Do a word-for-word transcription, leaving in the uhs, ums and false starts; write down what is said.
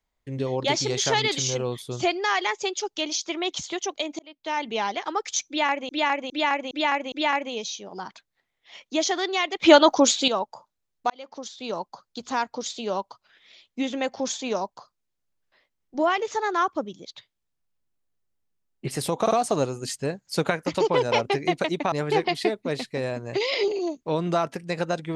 Şimdi Ya oradaki şimdi yaşam şöyle biçimleri düşün. olsun. Senin ailen seni çok geliştirmek istiyor. Çok entelektüel bir aile ama küçük bir yerde bir yerde bir yerde bir yerde bir yerde yaşıyorlar. Yaşadığın yerde piyano kursu yok. Bale kursu yok. Gitar kursu yok. Yüzme kursu yok. Bu aile sana ne yapabilir? İşte sokağa salarız işte. Sokakta top oynar artık. İp, ip yapacak bir şey yok başka yani. Onun da artık ne kadar güven